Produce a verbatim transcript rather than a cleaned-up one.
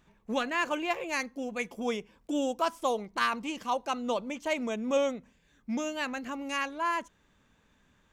หัวหน้าเขาเรียกให้งานกูไปคุยกูก็ส่งตามที่เขากำหนดไม่ใช่เหมือนมึงมึงอ่ะมันทำงานล่า